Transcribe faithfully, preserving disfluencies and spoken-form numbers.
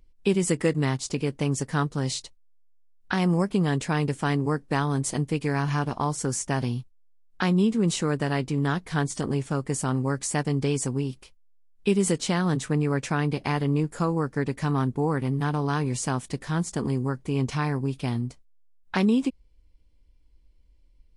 It is a good match to get things accomplished. I am working on trying to find work balance and figure out how to also study. I need to ensure that I do not constantly focus on work seven days a week. It is a challenge when you are trying to add a new coworker to come on board and not allow yourself to constantly work the entire weekend. I need to